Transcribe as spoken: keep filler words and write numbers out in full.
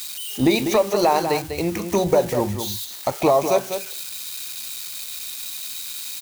Lead from the landing into two bedrooms, a closet,